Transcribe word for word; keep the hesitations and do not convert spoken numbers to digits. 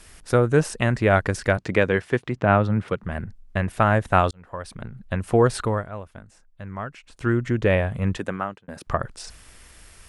So this Antiochus got together fifty thousand footmen, and five thousand horsemen, and fourscore elephants, and marched through Judea into the mountainous parts.